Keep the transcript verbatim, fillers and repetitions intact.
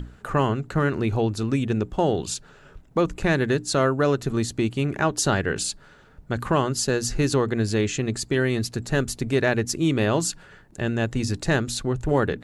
Macron currently holds a lead in the polls. Both candidates are, relatively speaking, outsiders. Macron says his organization experienced attempts to get at its emails and that these attempts were thwarted.